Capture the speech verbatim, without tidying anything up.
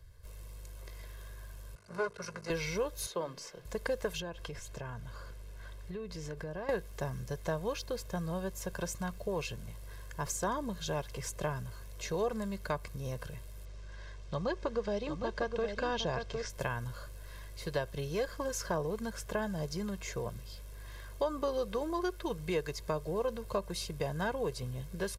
Вот уж где жжет солнце, так это в жарких странах. Люди загорают там до того, что становятся краснокожими, а в самых жарких странах черными, как негры. Но мы поговорим Но пока мы поговорим только о жарких только... странах. Сюда приехал из холодных стран один ученый. Он было думал и тут бегать по городу, как у себя на родине, да